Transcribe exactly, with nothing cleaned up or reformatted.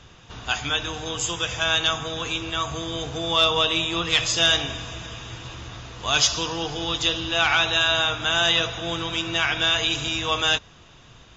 أحمده سبحانه إنه هو ولي الإحسان، وأشكره جل على ما يكون من نعمائه وما